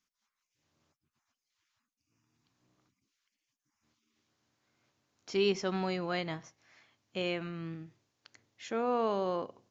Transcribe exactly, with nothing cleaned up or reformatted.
Sí, son muy buenas. Em, yo